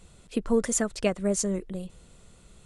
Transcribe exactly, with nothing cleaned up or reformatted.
She pulled herself together resolutely.